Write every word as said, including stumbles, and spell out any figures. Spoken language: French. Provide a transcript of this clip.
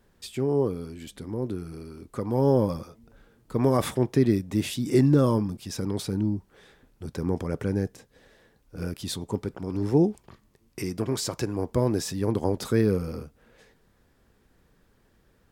Question euh, justement de comment, euh, comment affronter les défis énormes qui s'annoncent à nous, notamment pour la planète, euh, qui sont complètement nouveaux, et donc certainement pas en essayant de rentrer... Euh,